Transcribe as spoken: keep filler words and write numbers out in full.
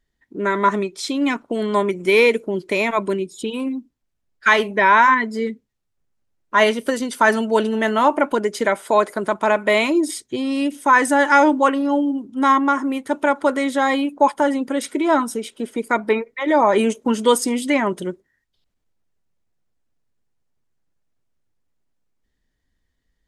na marmitinha com o nome dele, com o tema bonitinho, a idade. Aí a gente a gente faz um bolinho menor para poder tirar foto e cantar parabéns e faz a, a- o bolinho na marmita para poder já ir cortadinho para as crianças, que fica bem melhor. E os- com os docinhos dentro.